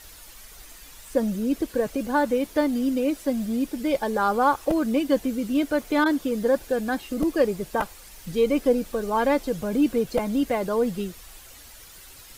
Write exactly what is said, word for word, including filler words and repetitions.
संगीत प्रतिभा दे धनी ने संगीत दे अलावा होरनें गतिविधियें पर ध्यान केंद्रत करना शुरू करी दित्ता, जेह्दे करी परोआरै च बड़ी बेचैनी पैदा होई गेई।